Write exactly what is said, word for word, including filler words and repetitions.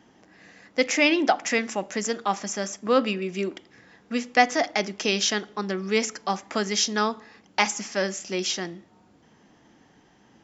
The training doctrine for prison officers will be reviewed, with better education on the risk of positional asphyxiation